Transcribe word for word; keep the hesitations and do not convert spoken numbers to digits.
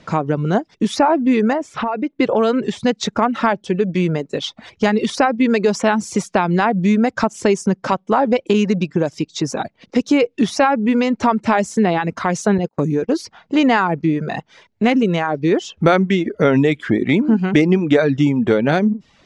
kavramını. Üstel büyüme sabit bir oranın üstüne çıkan her türlü büyümedir. Yani üstel büyüme gösteren sistemler büyüme katsayısını katlar ve eğri bir grafik çizer. Peki üstel büyümenin tam tersine, yani karşısına ne koyuyoruz? Lineer büyüme. Ne lineer büyür? Ben bir örnek vereyim. Hı hı. Benim geldiğim dönem